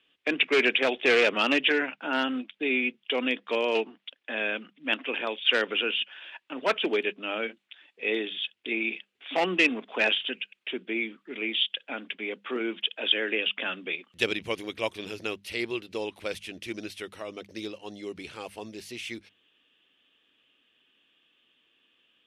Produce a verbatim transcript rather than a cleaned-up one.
integrated health area manager and the Donegal um, mental health services. And what's awaited now is the funding requested to be released and to be approved as early as can be. Deputy Patrick McLaughlin has now tabled a Dáil question to Minister Carl McNeill on your behalf on this issue.